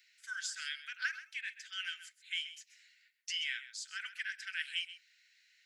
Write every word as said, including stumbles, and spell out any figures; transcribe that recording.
first time, but I don't get a ton of hate D Ms. I don't get a ton of hate